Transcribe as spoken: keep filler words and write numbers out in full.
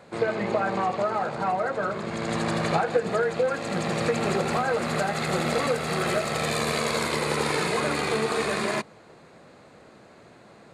seventy-five mile per hour. However, I've been very fortunate to speak to the pilots that actually flew it through it.